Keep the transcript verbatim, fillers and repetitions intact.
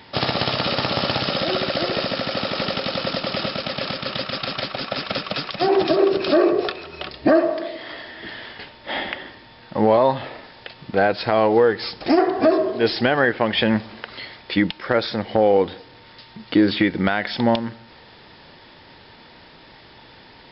Well, that's how it works. This memory function, if you press and hold, gives you the maximum